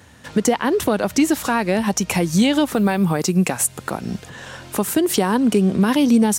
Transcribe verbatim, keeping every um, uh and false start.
Mit der Antwort auf diese Frage hat die Karriere von meinem heutigen Gast begonnen. Vor fünf Jahren ging Marilinas